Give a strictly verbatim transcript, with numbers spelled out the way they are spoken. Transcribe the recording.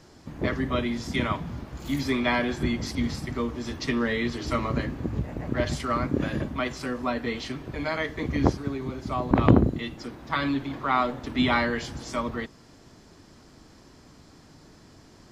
Everybody's, you know, using that as the excuse to go visit Chinray's or some other restaurant that might serve libation. And that, I think, is really what it's all about. It's a time to be proud, to be Irish, to celebrate.